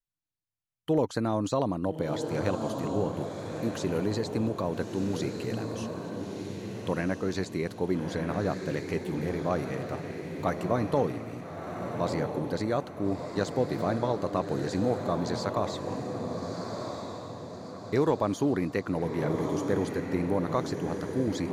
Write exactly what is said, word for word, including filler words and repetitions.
Tuloksena on salaman nopeasti ja helposti luotu, yksilöllisesti mukautettu musiikkielämys. Todennäköisesti et kovin usein ajattele ketjun eri vaiheita. Kaikki vain toimii. Asiakkuutesi jatkuu ja Spotifyn valtatapojesi muokkaamisessa kasvaa. Euroopan suurin teknologiayritys perustettiin vuonna kaksituhattakuusi